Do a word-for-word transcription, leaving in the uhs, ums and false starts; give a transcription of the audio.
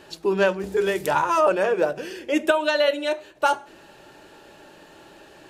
Tipo, não é muito legal, né, viado? Então, galerinha, tá...